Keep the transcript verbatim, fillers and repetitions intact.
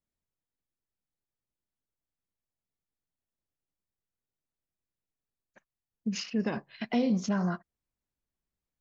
是的，哎，你知道吗？